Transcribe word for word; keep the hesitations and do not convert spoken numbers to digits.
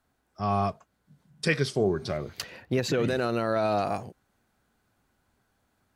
Uh, take us forward, Tyler. Yeah. So then on our uh,